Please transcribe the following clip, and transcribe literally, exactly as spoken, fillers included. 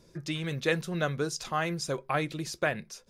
Deem in gentle numbers time so idly spent,